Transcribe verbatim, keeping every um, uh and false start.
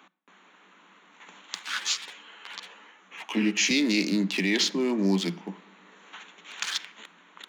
включи неинтересную музыку